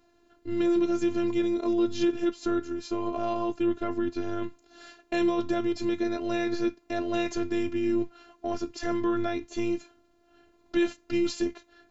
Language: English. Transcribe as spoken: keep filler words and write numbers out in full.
mainly because of him getting a legit hip surgery, so a healthy recovery to him. M L W to make an Atlanta, Atlanta debut on September nineteenth. Biff Busick